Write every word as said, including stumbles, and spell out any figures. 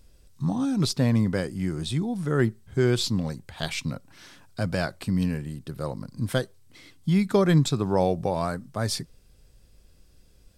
My understanding about you is you're very personally passionate about community development. In fact, you got into the role by basic